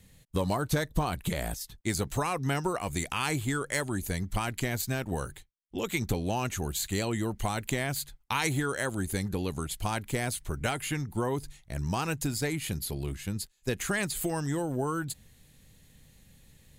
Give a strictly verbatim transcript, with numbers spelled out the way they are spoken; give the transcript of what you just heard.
The MarTech Podcast is a proud member of the I Hear Everything Podcast Network. Looking to launch or scale your podcast? I Hear Everything delivers podcast production, growth, and monetization solutions that transform your words